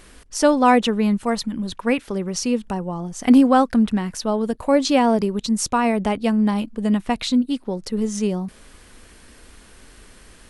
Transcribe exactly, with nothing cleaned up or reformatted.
So large a reinforcement was gratefully received by Wallace, and he welcomed Maxwell with a cordiality which inspired that young knight with an affection equal to his zeal.